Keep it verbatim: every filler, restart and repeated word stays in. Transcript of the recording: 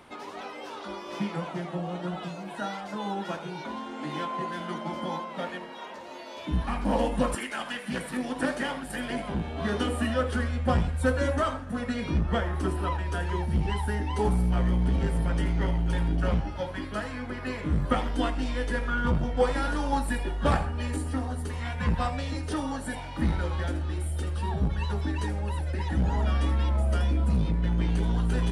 He no care about no things or nobody. Me up in the look up on him. I'm all but in a me face you to come silly. You don't see your three points so they ramp with it. Rifle slapping at your face it goes marrow face for the grumbling drum. Come me fly with it. From one day them look boy I lose it. Badness choose me and never me choose it. Feel up your list, me choose me do me music. They do nineteen me we use it.